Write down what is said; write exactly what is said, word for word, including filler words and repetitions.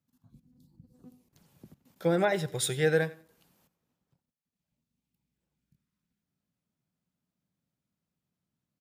Come mai, se posso chiedere?